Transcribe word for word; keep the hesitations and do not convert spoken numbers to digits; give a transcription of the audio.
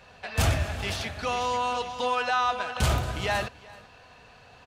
تشكو الظلام يا